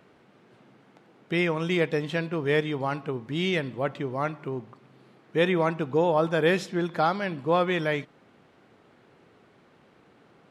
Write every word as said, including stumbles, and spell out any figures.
Pay only attention to where you want to be and what you want to, where you want to go. All the rest will come and go away like